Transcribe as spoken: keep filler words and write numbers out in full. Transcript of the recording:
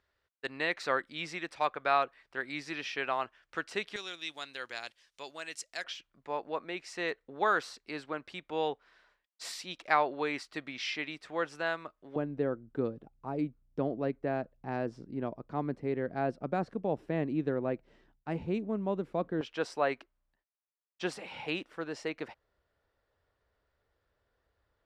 The Knicks are easy to talk about. They're easy to shit on, particularly when they're bad. But when it's extra, but what makes it worse is when people seek out ways to be shitty towards them when they're good. I don't like that as, you know, a commentator, as a basketball fan either. Like, I hate when motherfuckers just like just hate for the sake of